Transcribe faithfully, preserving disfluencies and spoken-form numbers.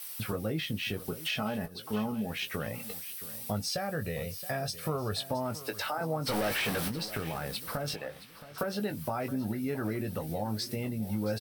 relationship with China has grown more strained. On Saturday, asked for a response to Taiwan's election of Mister Lai as president, President Biden reiterated the long-standing U S